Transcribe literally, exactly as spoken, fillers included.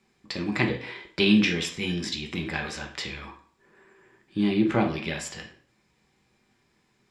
Tim, what kind of dangerous things do you think I was up to? Yeah, you probably guessed it.